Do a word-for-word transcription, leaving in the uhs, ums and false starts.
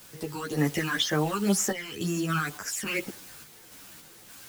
godine te naše odnose i onak sve